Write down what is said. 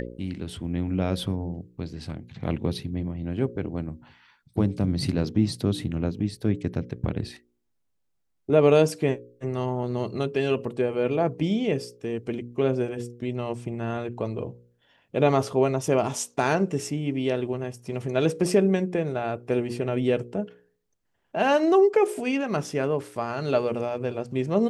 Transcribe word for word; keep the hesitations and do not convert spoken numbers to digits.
y los une un lazo pues de sangre, algo así me imagino yo, pero bueno, cuéntame si la has visto, si no la has visto y qué tal te parece. La verdad es que no, no, no he tenido la oportunidad de verla. Vi este, películas de Destino Final cuando era más joven, hace bastante, sí, vi alguna Destino Final, especialmente en la televisión abierta. Ah, nunca fui demasiado fan, la verdad, de las mismas.